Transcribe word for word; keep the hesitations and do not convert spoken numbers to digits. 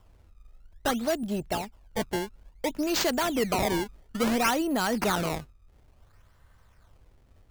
ਭਗਵਦ ਗੀਤਾ ਅਤੇ ਉਪਨਿਸ਼ਦਾਂ ਦੇ ਬਾਰੇ ਗਹਿਰਾਈ ਨਾਲ ਜਾਣੋ।